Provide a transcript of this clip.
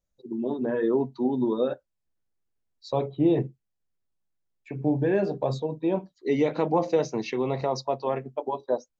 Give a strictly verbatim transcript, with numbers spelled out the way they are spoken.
todo mundo, né? Eu, tu, Luan. Só que, tipo, beleza, passou o tempo e acabou a festa, né? Chegou naquelas quatro horas que acabou a festa.